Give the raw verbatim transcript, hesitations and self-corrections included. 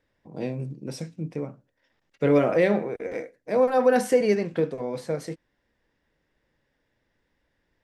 Es un desastre bueno. Pero bueno, es, es una buena serie dentro de todo. O sea, si